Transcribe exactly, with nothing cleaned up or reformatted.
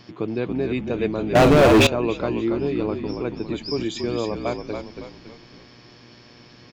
i condemne dita demandada a deixar el local lliure i a la completa disposició de la part